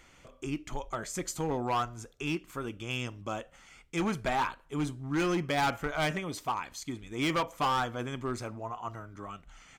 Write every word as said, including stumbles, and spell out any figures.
eight to- or six total runs, eight for the game, but it was bad. It was really bad for, I think it was five, excuse me. They gave up five. I think the Brewers had one unearned run.